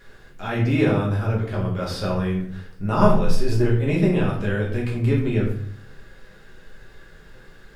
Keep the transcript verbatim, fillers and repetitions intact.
idea on how to become a best-selling novelist. Is there anything out there that can give me a